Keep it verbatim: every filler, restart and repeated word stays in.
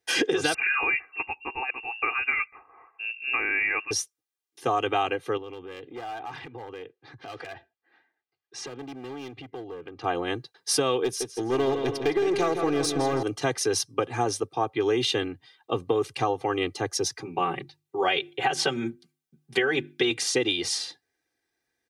Is that just thought about it for a little bit. Yeah, I eyeballed it. Okay. seventy million people live in Thailand. So it's, it's a little, it's bigger than California, smaller than Texas, but has the population of both California and Texas combined. Right. It has some very big cities.